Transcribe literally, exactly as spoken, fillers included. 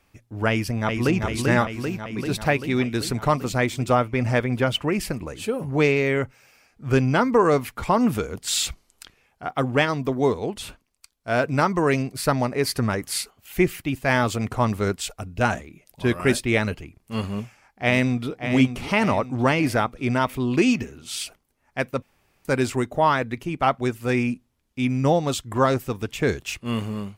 raising up leaders. Now, let me just take you into some conversations I've been having just recently, sure. where the number of converts uh, around the world, uh, numbering, someone estimates, fifty thousand converts a day to right. Christianity. Mm-hmm. And, and we cannot and, raise up enough leaders at the that is required to keep up with the enormous growth of the church. Mm-hmm.